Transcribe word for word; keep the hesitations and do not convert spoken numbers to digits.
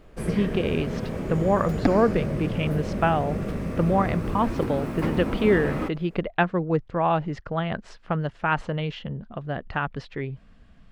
As he gazed, the more absorbing became the spell, the more impossible did it appear that he could ever withdraw his glance from the fascination of that tapestry.